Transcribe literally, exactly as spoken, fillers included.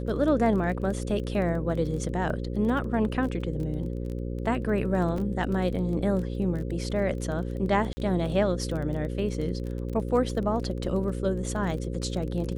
But little Denmark must take care what it is about, and not run counter to the moon. That great realm, that might in an ill humour bestir itself and dash down a hailstorm in our faces, or force the Baltic to overflow the sides of its gigantic